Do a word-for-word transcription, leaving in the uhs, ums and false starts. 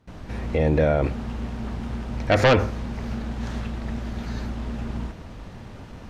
and um, have fun.